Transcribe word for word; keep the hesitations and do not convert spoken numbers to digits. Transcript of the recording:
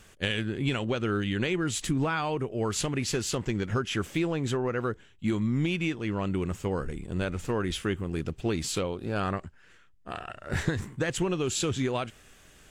Uh, you know, whether your neighbor's too loud or somebody says something that hurts your feelings or whatever, you immediately run to an authority, and that authority is frequently the police. So, yeah, I don't, uh, that's one of those sociological...